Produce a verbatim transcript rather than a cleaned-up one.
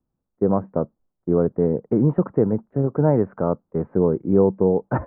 出ましたって言われて、え、飲食店めっちゃ良くないですかってすごい言おうと